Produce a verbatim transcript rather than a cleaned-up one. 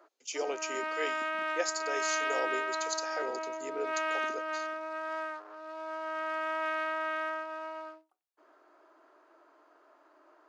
Geology agree. Yesterday's tsunami was just a herald of the imminent apocalypse.